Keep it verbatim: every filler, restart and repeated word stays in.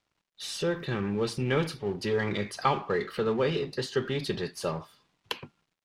Circum was notable during its outbreak for the way it distributed itself.